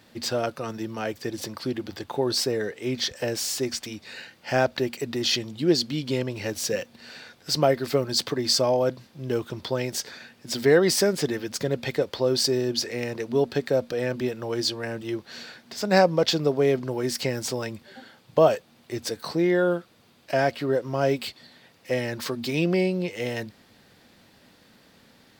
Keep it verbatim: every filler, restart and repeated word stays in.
Talk on the mic that is included with the Corsair H S sixty Haptic Edition U S B gaming headset. This microphone is pretty solid, no complaints. It's very sensitive. It's going to pick up plosives and it will pick up ambient noise around you. It doesn't have much in the way of noise canceling, but it's a clear, accurate mic, and for gaming and